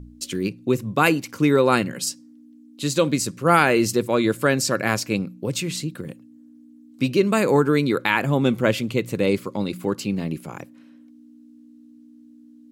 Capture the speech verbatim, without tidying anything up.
with bite clear aligners. Just don't be surprised if all your friends start asking, what's your secret? Begin by ordering your at-home impression kit today for only fourteen ninety-five dollars.